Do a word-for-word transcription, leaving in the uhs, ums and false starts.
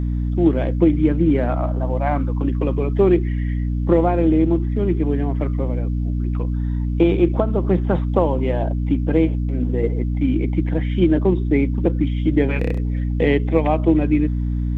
e poi via via, lavorando con i collaboratori, provare le emozioni che vogliamo far provare al pubblico. E, e quando questa storia ti prende e ti, e ti trascina con sé, tu capisci di aver eh, trovato una direzione